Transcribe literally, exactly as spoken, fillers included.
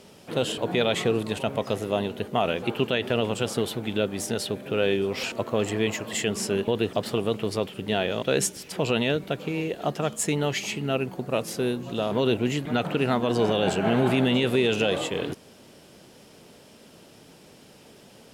Też opiera się również na pokazywaniu tych marek. I tutaj te nowoczesne usługi dla biznesu, które już około dziewięć tysięcy młodych absolwentów zatrudniają, to jest tworzenie takiej atrakcyjności na rynku pracy dla młodych ludzi, na których nam bardzo zależy. My mówimy, nie wyjeżdżajcie.